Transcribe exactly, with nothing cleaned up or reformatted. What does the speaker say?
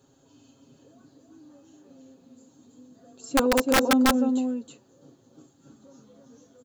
всеволод казанович